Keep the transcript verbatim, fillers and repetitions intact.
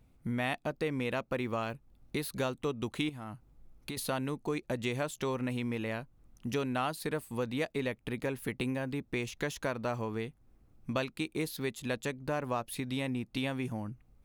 ਮੈਂ ਅਤੇ ਮੇਰਾ ਪਰਿਵਾਰ ਇਸ ਗੱਲ ਤੋਂ ਦੁਖੀ ਹਾਂ ਕਿ ਸਾਨੂੰ ਕੋਈ ਅਜਿਹਾ ਸਟੋਰ ਨਹੀਂ ਮਿਲਿਆ ਜੋ ਨਾ ਸਿਰਫ ਵਧੀਆ ਇਲੈਕਟ੍ਰੀਕਲ ਫਿਟਿੰਗਾਂ ਦੀ ਪੇਸ਼ਕਸ਼ ਕਰਦਾ ਹੋਵੇ ਬਲਕਿ ਇਸ ਵਿੱਚ ਲਚਕਦਾਰ ਵਾਪਸੀ ਦੀਆਂ ਨੀਤੀਆਂ ਵੀ ਹੋਣ।